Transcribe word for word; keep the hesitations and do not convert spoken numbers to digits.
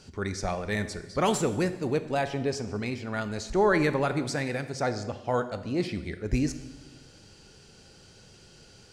Pretty solid answers. But also, with the whiplash and disinformation around this story, you have a lot of people saying it emphasizes the heart of the issue here, that these